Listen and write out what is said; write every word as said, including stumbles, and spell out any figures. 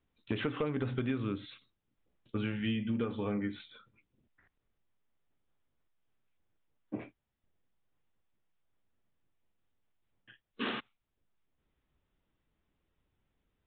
Ja, ich würde fragen, wie das bei dir so ist. Also wie du da so rangehst.